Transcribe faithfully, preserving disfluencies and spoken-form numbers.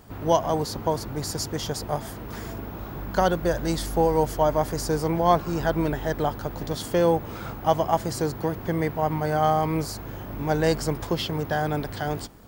What I was supposed to be suspicious of, got to be at least four or five officers, and while he had me in a headlock, I could just feel other officers gripping me by my arms, my legs, and pushing me down on the counter.